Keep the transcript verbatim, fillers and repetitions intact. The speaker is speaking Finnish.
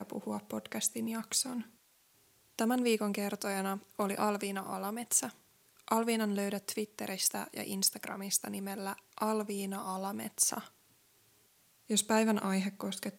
puhua podcastin jakson. Tämän viikon kertojana oli Alviina Alametsä. Alviinan löydät Twitteristä ja Instagramista nimellä Alviina Alametsä. Jos päivän aihe koskettaa